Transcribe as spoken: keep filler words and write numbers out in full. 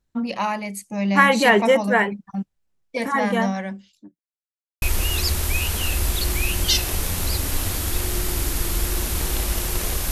bir alet böyle Pergel, şeffaf cetvel. olabilen. Cetvel Pergel. doğru.